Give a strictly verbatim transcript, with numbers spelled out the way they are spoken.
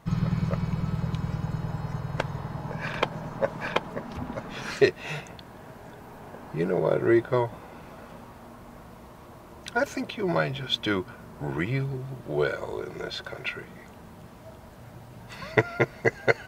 You know what, Rico? I think you might just do real well in this country.